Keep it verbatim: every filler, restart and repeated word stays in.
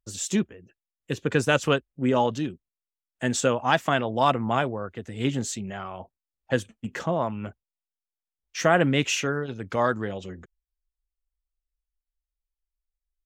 stupid. It's because that's what we all do. And so I find a lot of my work at the agency now has become try to make sure the guardrails are good.